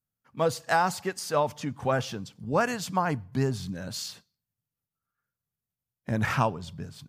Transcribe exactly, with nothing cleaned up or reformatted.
must ask itself two questions. What is my business? And how is business?